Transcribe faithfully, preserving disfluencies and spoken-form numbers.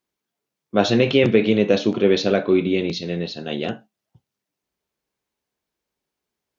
Bazenekien Pekin eta Sucre bezalako hirien izenen esanahia?